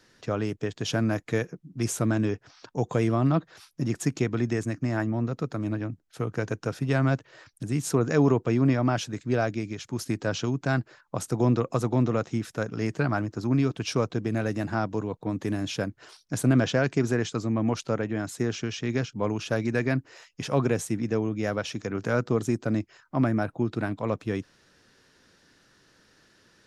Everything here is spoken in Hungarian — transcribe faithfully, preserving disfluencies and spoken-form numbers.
a lépést, és ennek visszamenő okai vannak. Egyik cikkéből idéznék néhány mondatot, ami nagyon fölkeltette a figyelmet. Ez így szól: az Európai Unió a második világégés pusztítása után azt a gondol, az a gondolat hívta létre, mármint az Uniót, hogy soha többé ne legyen háború a kontinensen. Ezt a nemes elképzelést azonban mostanra egy olyan szélsőséges, valóságidegen és agresszív ideológiává sikerült eltorzítani, amely már kultúránk alapjait